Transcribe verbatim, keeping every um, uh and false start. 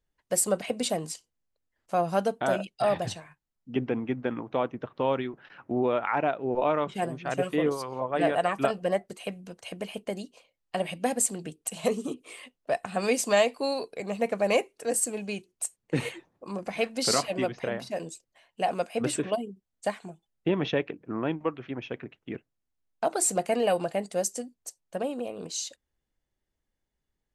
بس ما بحبش انزل، فهذا آه، بطريقه بشعه. جدا جدا، وتقعدي تختاري و- وعرق مش وقرف انا ومش مش انا عارف ايه خالص. انا واغير، انا عارفه ان لا. البنات بتحب بتحب الحته دي. انا بحبها بس من البيت يعني. همش معاكم ان احنا كبنات بس من البيت. ما بحبش براحتي ما مستريح. بحبش انزل. لا ما بحبش بس في والله. زحمه. في مشاكل الاونلاين، برضو في مشاكل كتير. اه بس مكان، لو مكان توستد تمام يعني، مش